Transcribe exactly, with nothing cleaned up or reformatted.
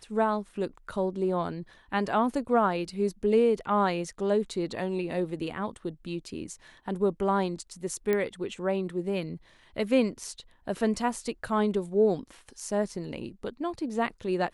Ralph looked coldly on, and Arthur Gride, whose bleared eyes gloated only over the outward beauties, and were blind to the spirit which reigned within, evinced a fantastic kind of warmth, certainly, but not exactly that